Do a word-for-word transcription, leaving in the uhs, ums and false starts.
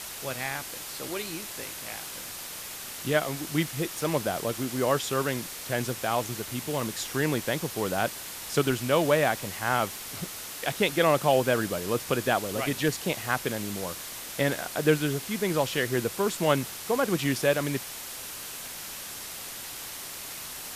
what happens. So what do you think happens? Yeah, we've hit some of that. Like we, we are serving tens of thousands of people, and I'm extremely thankful for that. So there's no way I can have, I can't get on a call with everybody. Let's put it that way. Like right. It just can't happen anymore. And uh, there's there's a few things I'll share here. The first one, going back to what you said, I mean, if,